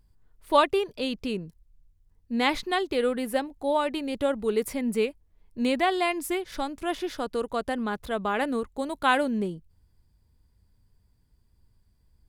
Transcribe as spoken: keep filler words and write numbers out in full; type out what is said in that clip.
National terrorism coordinator বলেছেন যে নেদারল্যান্ডসে সন্ত্রাসী সতর্কতার মাত্রা বাড়ানোর কোনও কারণ নেই।